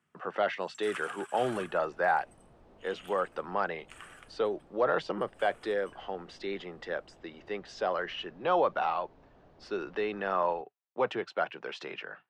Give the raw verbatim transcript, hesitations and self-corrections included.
a professional stager who only does that is worth the money. So what are some effective home staging tips that you think sellers should know about so that they know what to expect of their stager?